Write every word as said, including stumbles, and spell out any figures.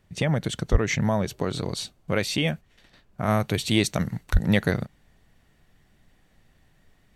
темой, то есть которая очень мало использовалась в России. То есть есть там некая